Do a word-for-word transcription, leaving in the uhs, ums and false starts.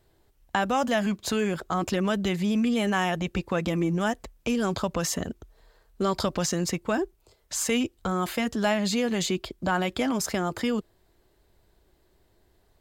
À bord de la rupture entre le mode de vie millénaire des Pequagaminuit et l'Anthropocène. L'Anthropocène, c'est quoi? C'est en fait l'ère géologique dans laquelle on serait entré au